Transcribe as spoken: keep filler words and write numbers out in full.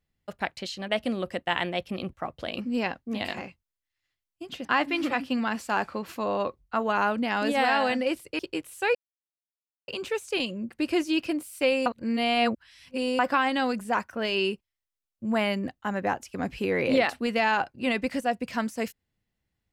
of practitioner, they can look at that and they can end properly. Yeah. Yeah. Okay. Interesting. I've been tracking my cycle for a while now as yeah. well, and it's it, it's so interesting because you can see now, like I know exactly when I'm about to get my period yeah. without, you know, because I've become so